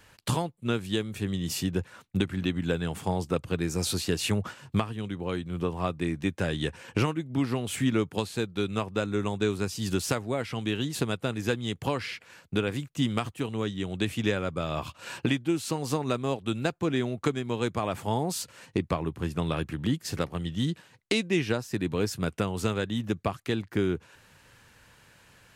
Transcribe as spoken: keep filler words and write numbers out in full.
trente-neuvième féminicide depuis le début de l'année en France, d'après les associations. Marion Dubreuil nous donnera des détails. Jean-Luc Boujon suit le procès de Nordal-Lelandais aux assises de Savoie à Chambéry. Ce matin, les amis et proches de la victime, Arthur Noyer, ont défilé à la barre. Les deux cents ans de la mort de Napoléon, commémorés par la France et par le président de la République cet après-midi, et déjà célébrés ce matin aux Invalides par quelques...